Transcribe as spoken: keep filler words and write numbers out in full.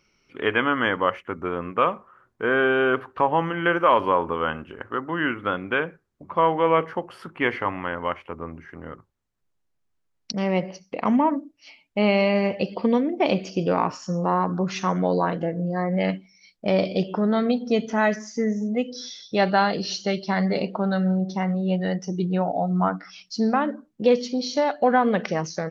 edememeye başladığında e, tahammülleri de azaldı bence. Ve bu yüzden de bu kavgalar çok sık yaşanmaya başladığını düşünüyorum. Evet ama e, ekonomi de etkiliyor aslında boşanma olaylarını. Yani e, ekonomik yetersizlik ya da işte kendi ekonomini kendi yönetebiliyor olmak. Şimdi ben geçmişe oranla kıyaslıyorum.